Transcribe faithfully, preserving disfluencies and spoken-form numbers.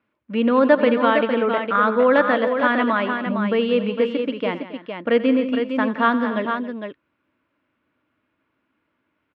വിനോദ പരിപാടികളുടെ ആഗോള തലസ്ഥാനമായി മുംബൈയെ വികസിപ്പിക്കാൻ പ്രതിനിധി സംഘാംഗങ്ങൾ